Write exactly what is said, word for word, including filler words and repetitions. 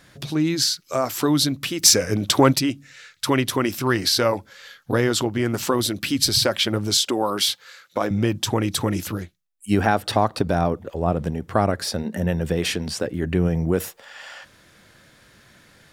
please, uh, frozen pizza in twenty twenty-three. So Rao's will be in the frozen pizza section of the stores by mid twenty twenty-three. You have talked about a lot of the new products and, and innovations that you're doing with